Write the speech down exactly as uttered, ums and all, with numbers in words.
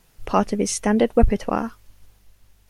part of his standard repertoire.